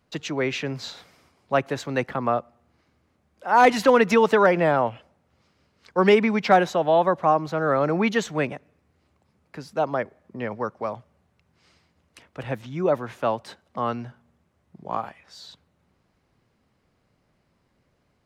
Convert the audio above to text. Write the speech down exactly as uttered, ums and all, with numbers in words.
situations like this when they come up. I just don't want to deal with it right now. Or maybe we try to solve all of our problems on our own and we just wing it, because that might, you know, work well. But have you ever felt unwise?